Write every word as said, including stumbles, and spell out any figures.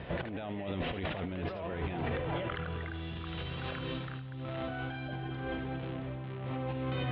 come down more than forty-five minutes ever again. Yep.